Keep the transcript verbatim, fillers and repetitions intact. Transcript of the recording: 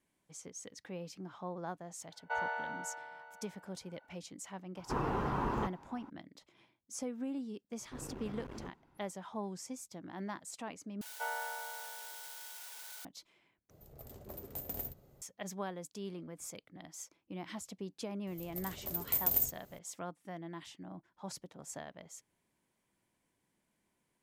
It's, it's creating a whole other set of problems, the difficulty that patients have in getting an appointment. So really, this has to be looked at as a whole system, and that strikes me much. As well as dealing with sickness, you know, it has to be genuinely a national health service rather than a national hospital service.